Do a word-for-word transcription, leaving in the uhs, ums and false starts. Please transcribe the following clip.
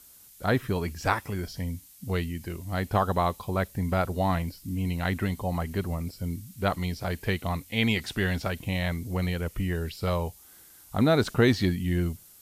I feel exactly the same way you do. I talk about collecting bad wines, meaning I drink all my good ones, and that means I take on any experience I can when it appears. So I'm not as crazy as you,